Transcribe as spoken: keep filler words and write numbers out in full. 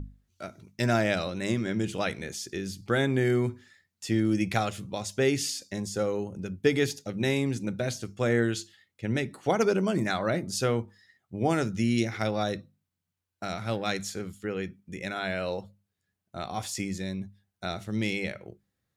uh, N I L, name, image, likeness, is brand new to the college football space. And so the biggest of names and the best of players can make quite a bit of money now, right? So one of the highlight uh, highlights of really the N I L uh, offseason uh, for me